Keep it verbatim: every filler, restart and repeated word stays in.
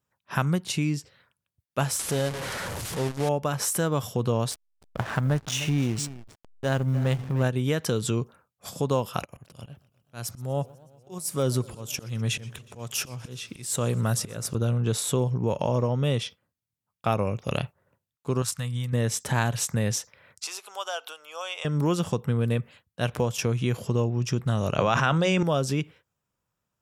همه چیز بسته و وابسته به خداست و همه چیز در محوریت از او خدا قرار داره. پس ما عضو از او پادشاهی میشیم که پادشاهش عیسی مسیح است و در اونجا صلح و آرامش قرار داره. گرسنگی نیست، ترس نیست. چیزی که ما در دنیای امروز خود میبینیم در پادشاهی خدا وجود نداره و همه این ماضی